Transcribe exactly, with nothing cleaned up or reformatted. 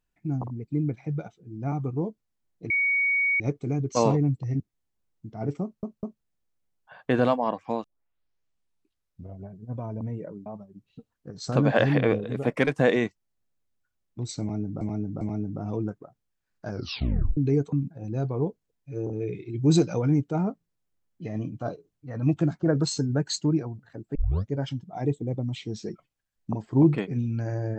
احنا الاثنين بنحب أف- لعب الرعب. لعبت لعبة اه. سايلنت هيل، انت عارفها؟ ايه ده؟ لا ما اعرفهاش. لا لا، لعبة عالمية قوي اللعبة دي. طب سايلنت هيل دي بقى، فكرتها ايه؟ بص يا معلم بقى معلم بقى معلم بقى هقول لك بقى. آه، ديت آه، لعبة رعب. آه، الجزء الأولاني بتاعها، يعني انت، يعني ممكن احكي لك بس الباك ستوري او الخلفية كده عشان تبقى عارف اللعبة ماشية ازاي. المفروض اوكي. ان